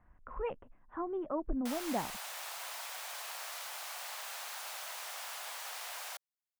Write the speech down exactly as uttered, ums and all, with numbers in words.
Quick, help me open the window.